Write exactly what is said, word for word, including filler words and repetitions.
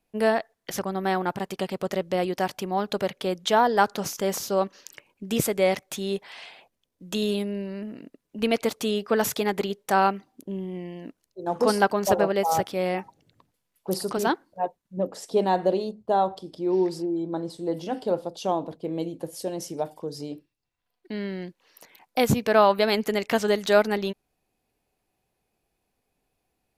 secondo me è una pratica che potrebbe aiutarti molto perché già l'atto stesso di sederti, di, mm, di metterti con la schiena dritta, mm, Sì, no, con questo la già l'ho consapevolezza fatto. che... Questo qui, Cosa? schiena no, schiena dritta, occhi chiusi, mani sulle ginocchia lo facciamo perché in meditazione si va così. Mm. Eh sì, però ovviamente nel caso del journaling